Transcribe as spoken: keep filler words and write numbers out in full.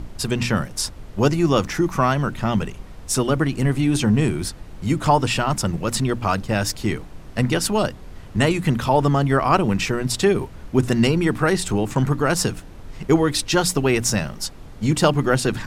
of insurance. Whether you love true crime or comedy, celebrity interviews or news, you call the shots on what's in your podcast queue. And guess what? Now you can call them on your auto insurance too with the Name Your Price tool from Progressive. It works just the way it sounds. You tell Progressive